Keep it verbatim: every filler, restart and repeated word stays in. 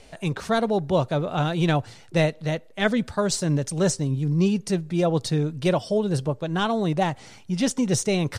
Incredible book, uh, you know, that that every person that's listening, you need to be able to get a hold of this book. But not only that, you just need to stay in